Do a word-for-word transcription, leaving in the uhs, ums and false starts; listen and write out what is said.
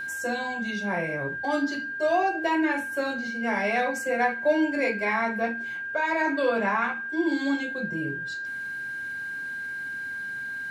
nação de Israel, onde toda a nação de Israel será congregada para adorar um único Deus.